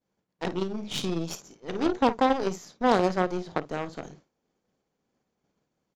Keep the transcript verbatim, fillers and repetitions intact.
I mean she's I mean Hong Kong is more or less all these hotels [what]